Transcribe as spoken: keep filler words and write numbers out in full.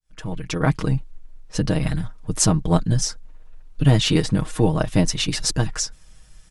"I told her directly," said Diana, with some bluntness. "But as she is no fool, I fancy she suspects."